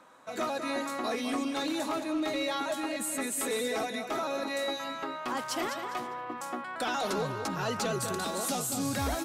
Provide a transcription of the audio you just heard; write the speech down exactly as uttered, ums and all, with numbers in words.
करे आयु नहीं हर में यार से शेयर करे। अच्छा का हो हाल चाल सुनाओ ससुराल